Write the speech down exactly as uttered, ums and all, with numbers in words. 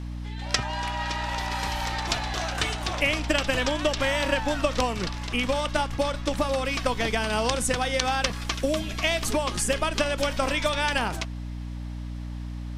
Entra a telemundo p r punto com y vota por tu favorito, que el ganador se va a llevar un Xbox de parte de Puerto Rico Gana.